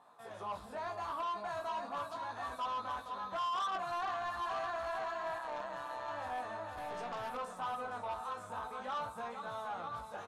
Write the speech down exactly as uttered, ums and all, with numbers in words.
زهره همه بر حکم امامت داره جمال و صبر معظم یا زینب